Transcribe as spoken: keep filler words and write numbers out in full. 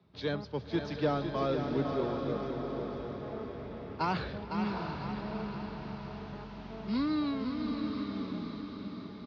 Jams vor vierzig Jahren mal im Window. Ach, ach. Mm.